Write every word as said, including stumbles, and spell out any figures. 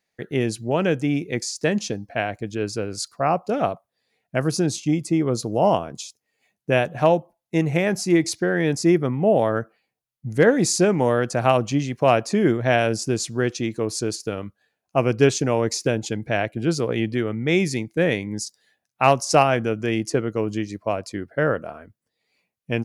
is one of the extension packages that has cropped up ever since G T was launched that help enhance the experience even more, very similar to how ggplot two has this rich ecosystem of additional extension packages that let you do amazing things outside of the typical ggplot two paradigm. And